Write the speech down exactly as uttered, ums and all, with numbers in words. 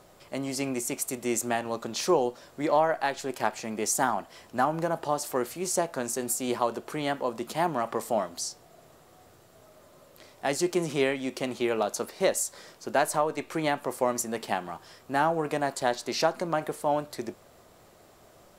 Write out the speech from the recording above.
And using the sixty D's manual control, we are actually capturing this sound. Now I'm gonna pause for a few seconds and see how the preamp of the camera performs. As you can hear, you can hear lots of hiss. So that's how the preamp performs in the camera. Now we're gonna attach the shotgun microphone to the